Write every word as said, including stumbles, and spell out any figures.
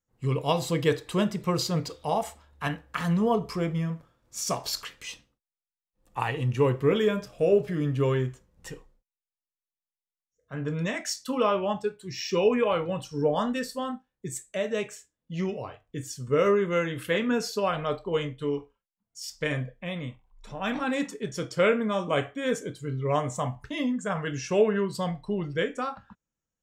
You'll also get twenty percent off an annual premium subscription. I enjoy Brilliant, hope you enjoy it too. And the next tool I wanted to show you, I won't run this one, it's edX U I. It's very, very famous, so I'm not going to spend any time on it. It's a terminal like this. It will run some pings and will show you some cool data.